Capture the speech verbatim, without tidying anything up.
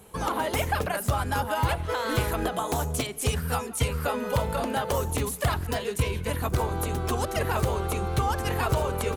Лихом братва нога, лихом на болоте, тихом, тихом, волком наводил страх на людей, верховодил, тут верховодил, тот верховодил.